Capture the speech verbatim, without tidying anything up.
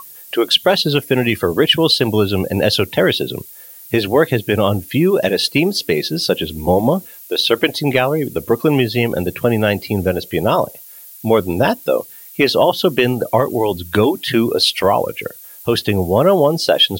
To express his affinity for ritual symbolism and esotericism, his work has been on view at esteemed spaces such as MoMA, the Serpentine Gallery, the Brooklyn Museum, and the twenty nineteen Venice Biennale. More than that, though, he has also been the art world's go-to astrologer, hosting one-on-one sessions